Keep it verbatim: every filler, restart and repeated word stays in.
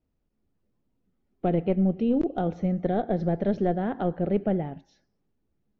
Per aquest motiu, el centre es va traslladar al carrer Pallars.